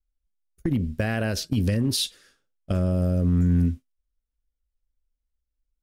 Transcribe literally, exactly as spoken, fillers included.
pretty badass events. Um,